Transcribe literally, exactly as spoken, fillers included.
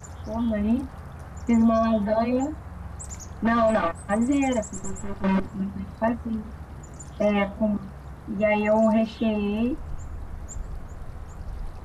forma ali. Fiz uma lasanha. Não, não, caseira, porque eu não fazia. É, com... E aí eu recheei.